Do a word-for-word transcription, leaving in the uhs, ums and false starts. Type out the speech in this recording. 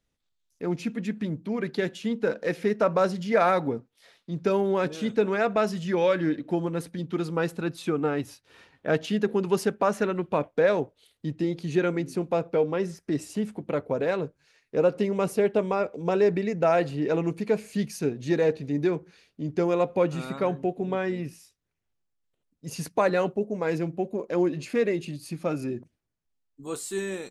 É um tipo de pintura que a tinta é feita à base de água. Então, a tinta não é à base de óleo, como nas pinturas mais tradicionais. A tinta, quando você passa ela no papel, e tem que geralmente ser um papel mais específico para aquarela, ela tem uma certa ma maleabilidade, ela não fica fixa direto, entendeu? Então, ela pode ficar Ah, um pouco entendi. mais... e se espalhar um pouco mais. É um pouco... é um- diferente de se fazer. Você